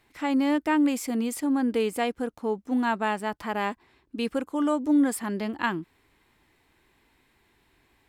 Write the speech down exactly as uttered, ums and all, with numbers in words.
खायनो गांनैसोनि सोमोन्दै जायफोरखौ बुङाबा जाथारा बेफोरखौल बुंनो सान्दों आं.